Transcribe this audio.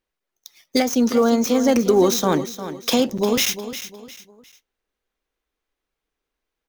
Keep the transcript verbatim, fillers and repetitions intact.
Las influencias del dúo son Kate Bush,